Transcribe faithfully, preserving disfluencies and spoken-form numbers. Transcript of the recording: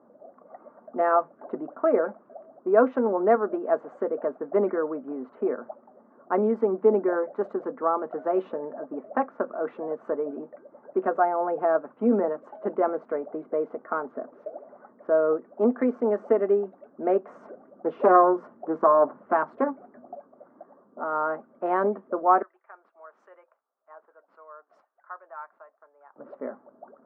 Now, to be clear, the ocean will never be as acidic as the vinegar we've used here. I'm using vinegar just as a dramatization of the effects of ocean acidity because I only have a few minutes to demonstrate these basic concepts. So, increasing acidity makes the shells dissolve faster, uh, and the water becomes more acidic as it absorbs carbon dioxide from the atmosphere.